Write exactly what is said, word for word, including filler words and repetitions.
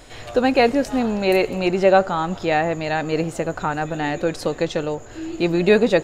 तो मैं कहती हूँ उसने मेरे मेरी जगह काम किया है, मेरा मेरे हिस्से का खाना बनाया, तो इट्स ओके, चलो ये वीडियो के